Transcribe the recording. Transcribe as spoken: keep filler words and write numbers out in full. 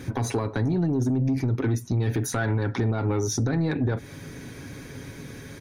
посла Танина незамедлительно провести неофициальное пленарное заседание для